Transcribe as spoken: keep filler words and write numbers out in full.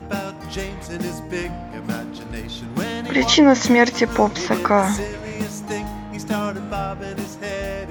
Причина смерти Попса Ка.